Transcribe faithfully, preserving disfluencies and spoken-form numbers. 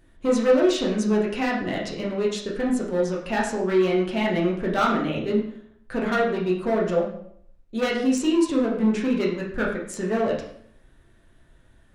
His relations with a cabinet in which the principles of Castlereagh and Canning predominated could hardly be cordial, yet he seems to have been treated with perfect civility.